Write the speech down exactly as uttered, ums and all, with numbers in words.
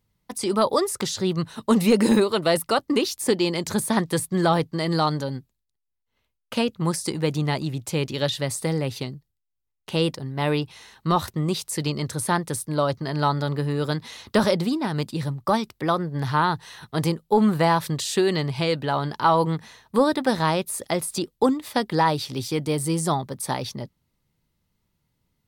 Hat sie über uns geschrieben und wir gehören, weiß Gott, nicht zu den interessantesten Leuten in London. Kate musste über die Naivität ihrer Schwester lächeln. Kate und Mary mochten nicht zu den interessantesten Leuten in London gehören, doch Edwina mit ihrem goldblonden Haar und den umwerfend schönen hellblauen Augen wurde bereits als die Unvergleichliche der Saison bezeichnet.